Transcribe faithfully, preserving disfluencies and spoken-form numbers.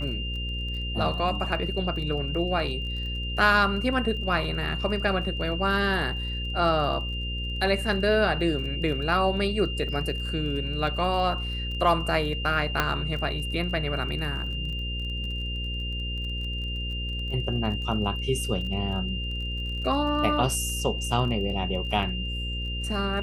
อืมอ๋แล้วก็ประทับอยู่ที่กรุงบาบิโลนด้วย ตามที่บันทึกไว้นะ เขามีการบันทึกไว้ว่า เอ่อ อเล็กซานเดอร์อะดื่มดื่มเหล้าไม่หยุด เจ็ด วัน เจ็ด คืน แล้วก็ตรอมใจตายตาม Hephaestion ไปในเวลาไม่นาน เป็นตำนานความรักที่สวยงาม ก็ แต่ก็โศกเศร้าในเวลาเดียวกัน ใช่